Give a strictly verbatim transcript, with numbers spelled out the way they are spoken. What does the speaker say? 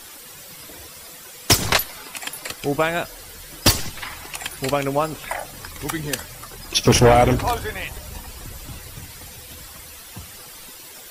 Wall banger. Wall banged him once. Moving here. Just push wide him. Closing in.